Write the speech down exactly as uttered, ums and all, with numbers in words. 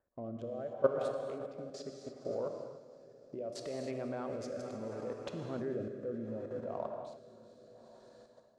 On July first, eighteen sixty-four, the outstanding amount was estimated at two hundred thirty million dollars.